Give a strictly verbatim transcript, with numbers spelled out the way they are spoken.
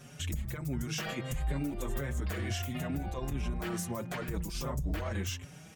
кому вершки, кому-то в кайфы корешки, кому-то лыжи на асфальт, по лету шапку варежки.